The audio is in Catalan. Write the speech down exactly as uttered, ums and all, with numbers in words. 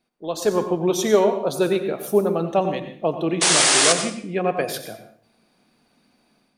La seva població es dedica fonamentalment al turisme arqueològic i a la pesca.